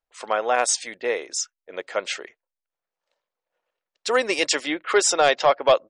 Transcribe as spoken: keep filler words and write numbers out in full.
for my last few days in the country. During the interview, Chris and I talk about